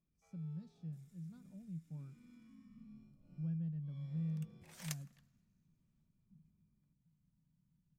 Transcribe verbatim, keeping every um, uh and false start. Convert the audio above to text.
submission is not only for women and the men that